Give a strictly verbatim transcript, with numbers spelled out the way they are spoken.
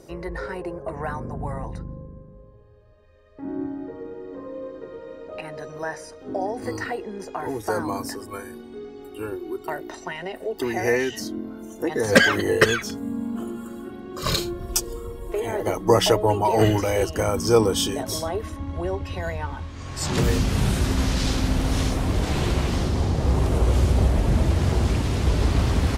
and hiding around the world. And unless all the Titans are what was found, that monster's name? With our planet will three perish. Heads? I think I had three heads. They yeah, I gotta brush up on my old ass Godzilla shit. That life will carry on. Sweet.